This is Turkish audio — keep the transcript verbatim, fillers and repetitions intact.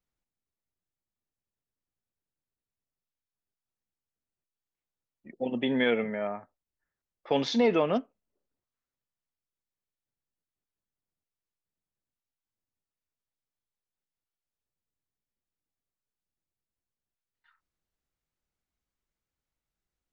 Onu bilmiyorum ya. Konusu neydi onun?